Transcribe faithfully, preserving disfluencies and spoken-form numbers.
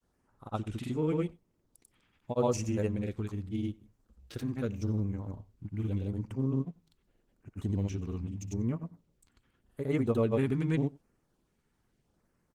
a tutti voi. Oggi è mercoledì trenta giugno duemilaventuno, l'ultimo giorno di giugno, e io vi do il benvenuto